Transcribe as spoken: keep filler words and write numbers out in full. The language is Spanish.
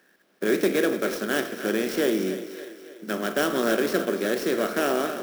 Pero viste que era un personaje, Florencia, y nos matábamos de risa porque a veces bajaba